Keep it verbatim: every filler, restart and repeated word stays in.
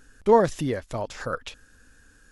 Dorothea felt hurt.